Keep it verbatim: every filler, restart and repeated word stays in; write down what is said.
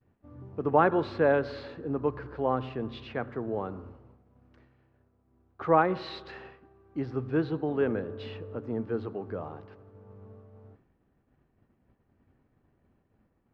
But the Bible says in the book of Colossians chapter one, Christ is the visible image of the invisible God.